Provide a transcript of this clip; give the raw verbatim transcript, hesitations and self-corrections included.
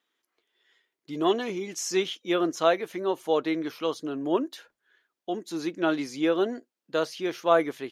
Die Nonne hielt sich ihren Zeigefinger vor den geschlossenen Mund, um zu signalisieren, dass hier Schweigepflicht